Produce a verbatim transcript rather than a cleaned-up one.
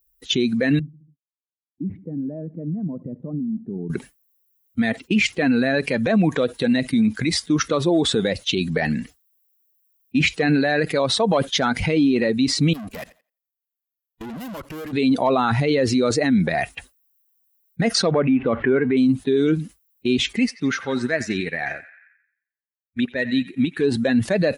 Isten lelke nem a te tanítód, mert Isten lelke bemutatja nekünk Krisztust az Ószövetségben. Isten lelke a szabadság helyére visz minket. Ő nem a törvény alá helyezi az embert. Megszabadít a törvénytől, és Krisztushoz vezérel. Mi pedig, miközben fedett